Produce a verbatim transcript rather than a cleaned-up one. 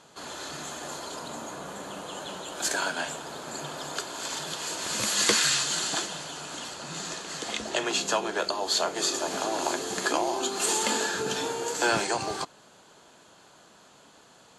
Est-ce qu'elle réveille? And when she told me about the whole circus, you think, oh my God. Uh, we got more.